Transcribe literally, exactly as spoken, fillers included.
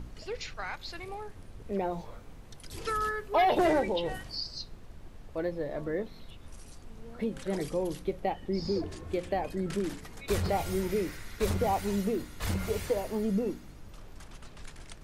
Is there traps anymore? No. Third legendary oh. chest. What is it, a burst? Hey, Jenna, go get that reboot. Get that reboot. Get that reboot. Get that reboot. Get that reboot.